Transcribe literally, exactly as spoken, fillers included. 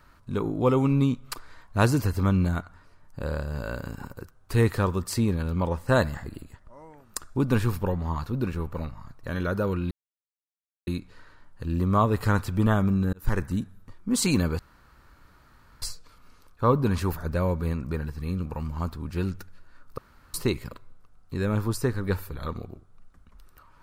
ولو أني لازلت أتمنى تيكر ضد سينا للمرة الثانية حقيقة. ودنا نشوف بروموهات ودنا نشوف بروموهات يعني العداوة اللي اللي ماضي كانت بناء من فردي من سينا بس, فودنا نشوف عداوة بين بين الاثنين وبروموهات وجلد. تيكر إذا ما يفوز تيكر قفل على الموضوع.